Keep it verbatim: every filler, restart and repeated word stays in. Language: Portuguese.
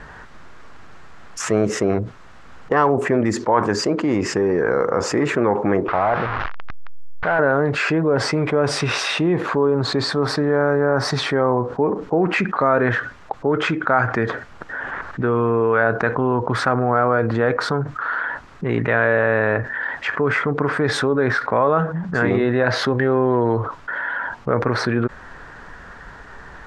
Sim, sim. Tem algum filme de esporte assim que você eh, assiste, um documentário? Cara, antigo assim que eu assisti foi, não sei se você já, já assistiu, é o Co- Coach Carter, Coach Carter, do, é até com, com o Samuel L. Jackson. Ele é, tipo, acho que um professor da escola, aí Sim. ele assume o, é um professor de